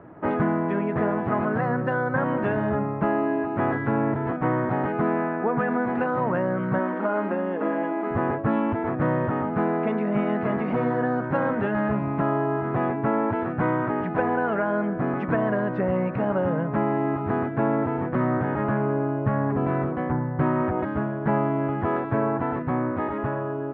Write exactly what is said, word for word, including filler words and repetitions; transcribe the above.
Do you come from a land down under, where women glow and men plunder? Can you hear, can you hear the thunder? You better run, you better take cover.